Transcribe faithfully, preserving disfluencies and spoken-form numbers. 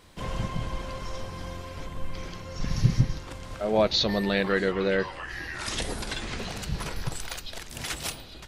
I watched someone land right over there.